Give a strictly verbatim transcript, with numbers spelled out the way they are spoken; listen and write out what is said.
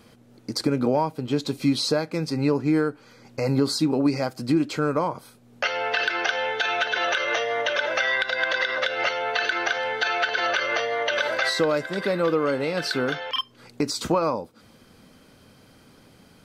It's going to go off in just a few seconds, and you'll hear and you'll see what we have to do to turn it off. So I think I know the right answer. It's twelve.